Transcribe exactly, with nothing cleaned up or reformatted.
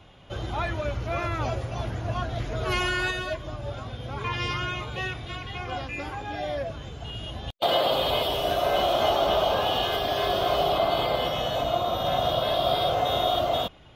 ايوه يا خان